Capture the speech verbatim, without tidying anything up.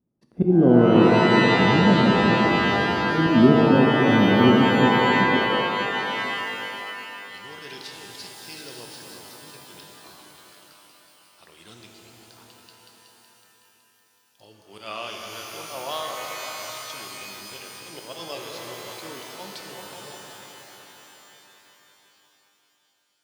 테일러